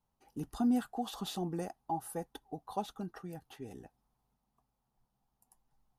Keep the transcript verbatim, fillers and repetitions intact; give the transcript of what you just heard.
Les premières courses ressemblaient en fait au cross-country actuel.